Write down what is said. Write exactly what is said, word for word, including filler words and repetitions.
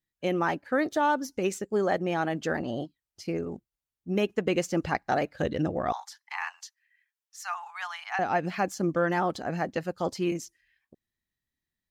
in my current jobs basically led me on a journey to make the biggest impact that I could in the world. And so really, I've had some burnout. I've had difficulties